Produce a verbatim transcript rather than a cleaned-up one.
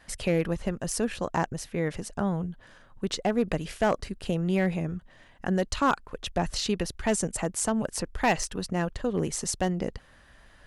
carried with him a social atmosphere of his own, which everybody felt who came near him, and the talk which Bathsheba's presence had somewhat suppressed was now totally suspended.